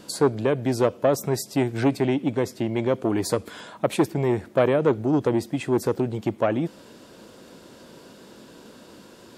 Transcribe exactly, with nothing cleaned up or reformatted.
для безопасности жителей и гостей мегаполиса. Общественный порядок будут обеспечивать сотрудники полиции.